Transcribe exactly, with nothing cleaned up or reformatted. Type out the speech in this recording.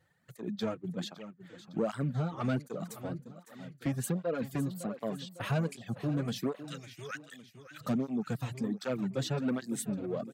الإتجار بالبشر وأهمها عمالة الأطفال. في ديسمبر ألفين وتسعة عشر أحالت الحكومة مشروع قانون مكافحة الإتجار بالبشر لمجلس النواب،